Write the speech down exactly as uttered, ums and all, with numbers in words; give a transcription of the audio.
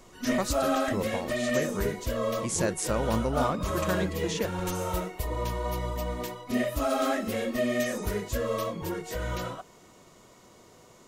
trusted to abolish slavery. He said so on the launch returning to the ship.